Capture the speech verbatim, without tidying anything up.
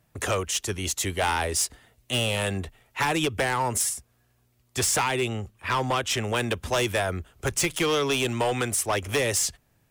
coach to these two guys, and how do you balance deciding how much and when to play them, particularly in moments like this